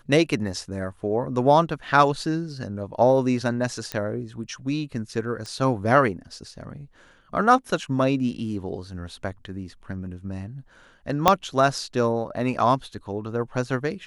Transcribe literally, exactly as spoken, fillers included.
Nakedness, therefore, the want of houses and of all these unnecessaries which we consider as so very necessary, are not such mighty evils in respect to these primitive men, and much less still any obstacle to their preservation.